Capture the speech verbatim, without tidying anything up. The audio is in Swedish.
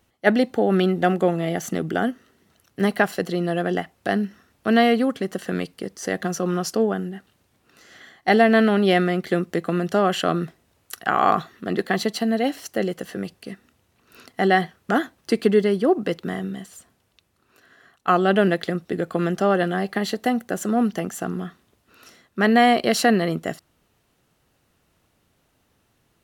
Jag blir påmind de gånger jag snubblar, när kaffet rinner över läppen och när jag gjort lite för mycket så jag kan somna stående. Eller när någon ger mig en klumpig kommentar som ja, men du kanske känner efter lite för mycket. Eller va? Tycker du det är jobbigt med M S? Alla de där klumpiga kommentarerna är kanske tänkta som omtänksamma. Men nej, jag känner inte efter.